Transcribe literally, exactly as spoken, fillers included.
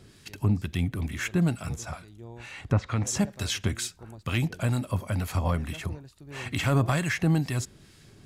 Nicht unbedingt um die Stimmenanzahl. Das Konzept des Stücks bringt einen auf eine Verräumlichung. Ich habe beide Stimmen der